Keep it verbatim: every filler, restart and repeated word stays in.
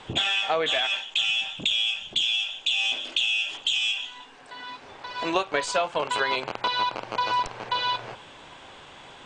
I'll be back. And look, my cell phone's ringing.